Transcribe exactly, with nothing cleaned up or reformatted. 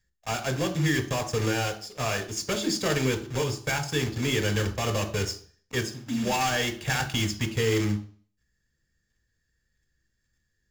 I'd love to hear your thoughts on that, uh, especially starting with what was fascinating to me, and I never thought about this, it's why khakis became